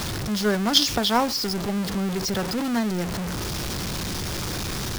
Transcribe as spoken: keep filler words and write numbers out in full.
джой можешь пожалуйста запомнить мою литературу на лето